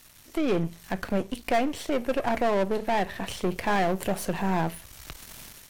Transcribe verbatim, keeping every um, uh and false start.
dyn ac mae ugain llyfr ar ôl i'r ferch allu cael dros yr haf.